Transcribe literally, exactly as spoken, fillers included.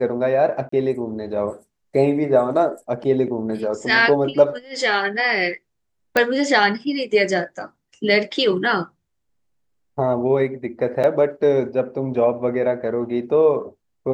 करूंगा यार, अकेले घूमने जाओ। कहीं भी जाओ ना, अकेले घूमने जाओ तुमको एग्जैक्टली exactly, मतलब। मुझे जाना है पर मुझे जान ही नहीं दिया जाता। लड़की हूं ना। हाँ वो एक दिक्कत है, बट जब तुम जॉब वगैरह करोगी तो तो